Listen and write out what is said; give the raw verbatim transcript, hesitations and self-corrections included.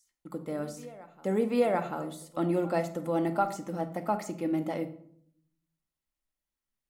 Teos The Riviera House on julkaistu vuonna kaksituhattakaksikymmentäyksi.